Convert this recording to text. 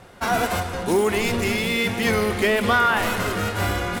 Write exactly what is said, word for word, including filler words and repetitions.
Uniti più che mai